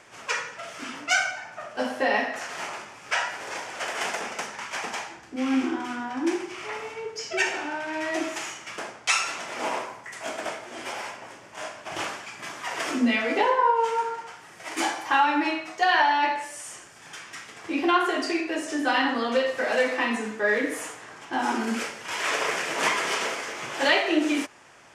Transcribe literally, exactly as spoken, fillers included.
effect. One eye, two eyes. And there we go. That's how I make ducks. You can also tweak this design a little bit for other kinds of birds. Um, but I think he's